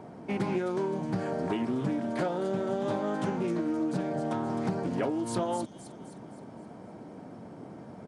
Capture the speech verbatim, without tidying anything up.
Radio, need a little country music, the old song.